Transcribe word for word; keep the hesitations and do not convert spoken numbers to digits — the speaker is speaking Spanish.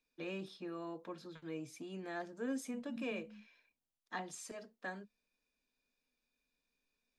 colegio, por sus medicinas. Entonces siento que al ser tan